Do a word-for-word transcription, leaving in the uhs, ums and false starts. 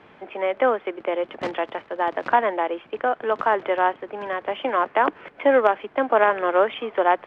în ține deosebit de rece pentru această dată calendaristică, local geroasă dimineața și noaptea, cerul va fi temporar noros și izolat